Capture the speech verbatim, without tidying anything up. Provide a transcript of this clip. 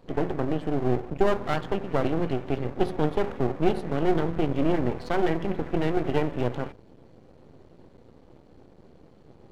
तुरंत बनने शुरू हुए जो आप आजकल की गाड़ियों में देखते हैं। इस कॉन्सेप्ट को विल्स वर्ले नाम के इंजीनियर ने साल नाइनटीन फिफ्टी नाइन में डिजाइन किया था।